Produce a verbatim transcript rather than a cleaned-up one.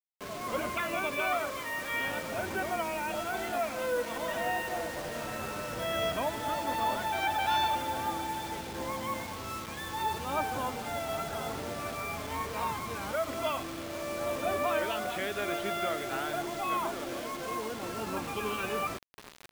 ارفع يا جدعان شهاده رشيد يا جدعان